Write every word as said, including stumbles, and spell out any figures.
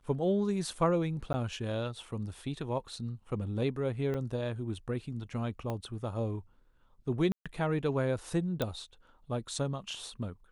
From all these furrowing ploughshares, from the feet of oxen, from a labourer here and there who was breaking the dry clods with a hoe, the wind carried away a thin dust like so much smoke.